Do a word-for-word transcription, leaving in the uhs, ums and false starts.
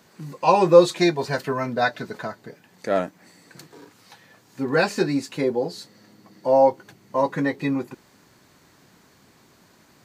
all of those cables have to run back to the cockpit. Got it. The rest of these cables all all connect in with the